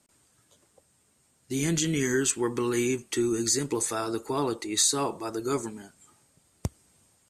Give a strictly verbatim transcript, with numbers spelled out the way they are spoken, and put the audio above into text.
The engineers were believed to exemplify the qualities sought by the government.